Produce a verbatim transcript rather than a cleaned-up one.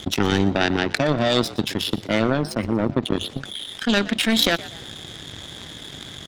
Joined by my co-host, Patricia Taylor. Say hello, Patricia. Hello, Patricia.